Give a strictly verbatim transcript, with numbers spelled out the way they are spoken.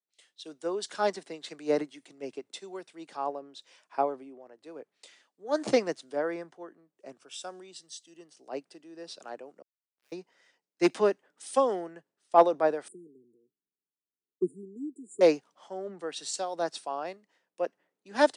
So those kinds of things can be added. You can make it two or three columns, however you want to do it. One thing that's very important, and for some reason students like to do this, and I don't know why, they put phone followed by their phone number. If you need to say home versus cell, that's fine, but you have to